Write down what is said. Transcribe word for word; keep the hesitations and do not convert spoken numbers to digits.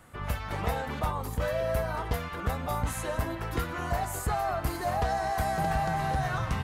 Même bon frère, même bonne sœur, nous tous les solidaires.